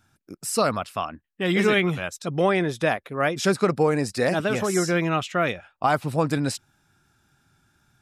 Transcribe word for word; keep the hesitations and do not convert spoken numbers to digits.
So much fun. Yeah, you're Isn't doing A Boy in His Deck, right? The show's called A Boy in His Deck. Now, that's yes. what you were doing in Australia. I performed it in a